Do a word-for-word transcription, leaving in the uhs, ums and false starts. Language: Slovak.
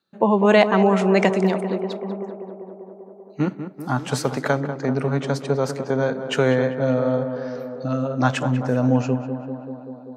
pohovore a môžu negatívne ovplyvniť. Hm? A čo sa týka tej druhej časti otázky, teda, čo je, na čo oni teda môžu